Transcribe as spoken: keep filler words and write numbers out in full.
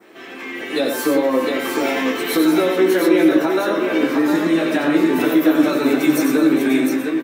Yes, so yes, so, so this is the Film Family and Dhurandhar is basically a challenge. It's the two thousand eighteen season, which means